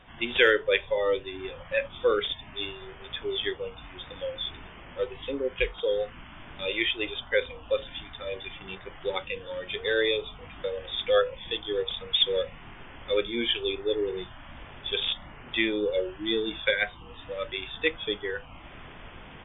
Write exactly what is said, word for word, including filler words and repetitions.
these are by far the, uh, at first, the, the tools you're going to use the most. Are the single pixel, uh, usually just pressing plus a few times if you need to block in large areas. If I want to start a figure of some sort, I would usually literally just do a really fast and sloppy stick figure